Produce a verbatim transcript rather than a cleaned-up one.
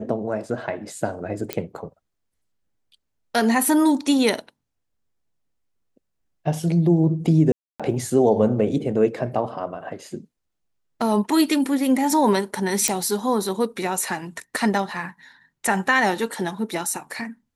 动物，还是海上的，还是天空？嗯，它是陆地的。它是陆地的。平时我们每一天都会看到它吗？还是嗯，不一定不一定，但是我们可能小时候的时候会比较常看到它，长大了就可能会比较少看。